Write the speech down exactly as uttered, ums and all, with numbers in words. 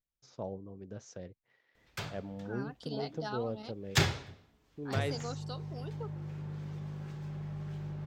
Sol, o nome da série. É muito, que muito legal, boa né? também. Mas você Mas gostou muito?